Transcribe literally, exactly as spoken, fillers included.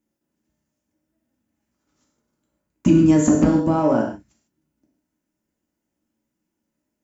ты меня задолбала